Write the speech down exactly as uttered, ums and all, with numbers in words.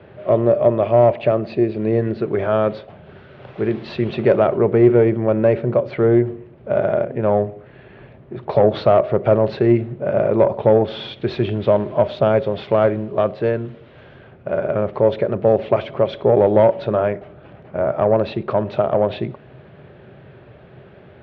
on the on the half chances and the ins that we had, we didn't seem to get that rub either. Even when Nathan got through, uh, you know, it was close out for a penalty. Uh, a lot of close decisions on offsides, on sliding lads in, uh, and of course getting the ball flashed across goal a lot tonight. Uh, I want to see contact. I want to see.